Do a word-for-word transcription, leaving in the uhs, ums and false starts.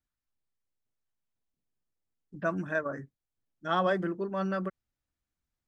दम है भाई। हाँ भाई, बिल्कुल मानना पड़ेगा।